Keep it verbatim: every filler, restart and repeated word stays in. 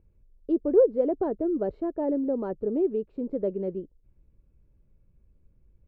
ఇప్పుడు జలపాతం వర్షాకాలంలో మాత్రమే వీక్షించదగినది.